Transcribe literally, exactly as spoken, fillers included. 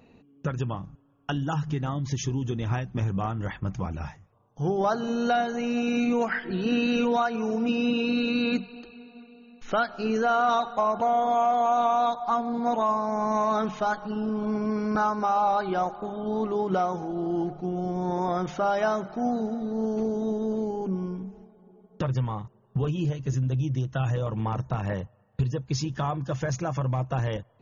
तर्जुमा, अल्लाह के नाम से शुरू जो निहायत मेहरबान रहमत वाला है। हुवल्लज़ी युह्यी व युमीत फ़इज़ा क़ज़ा अम्रन फ़इन्नमा यक़ूलु लहू कुन फ़यकून। तर्जुमा, वही है कि जिंदगी देता है और मारता है, फिर जब किसी काम का फैसला फरमाता है